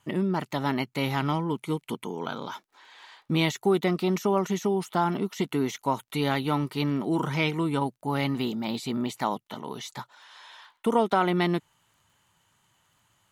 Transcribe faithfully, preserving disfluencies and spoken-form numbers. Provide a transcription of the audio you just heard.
ymmärtävän, ettei hän ollut juttutuulella. Mies kuitenkin suolsi suustaan yksityiskohtia jonkin urheilujoukkueen viimeisimmistä otteluista. Turolta oli mennyt